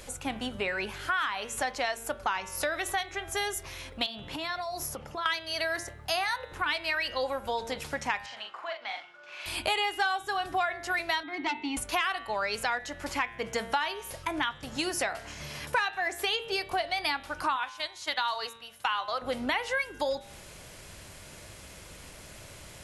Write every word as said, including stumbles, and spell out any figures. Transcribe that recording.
can be very high, such as supply service entrances, main panels, supply meters, and primary overvoltage protection equipment. It is also important to remember that these categories are to protect the device and not the user. Proper safety equipment and precautions should always be followed when measuring voltage